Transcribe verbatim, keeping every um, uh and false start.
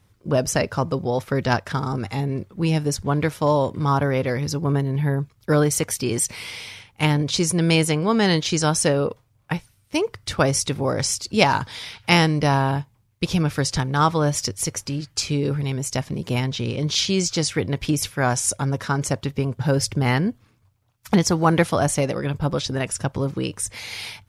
website called the wolfer dot com. And we have this wonderful moderator who's a woman in her early sixties. And she's an amazing woman. And she's also, I think, twice divorced. Yeah. And uh, became a first-time novelist at sixty-two. Her name is Stephanie Ganji. And she's just written a piece for us on the concept of being post-men. And it's a wonderful essay that we're going to publish in the next couple of weeks.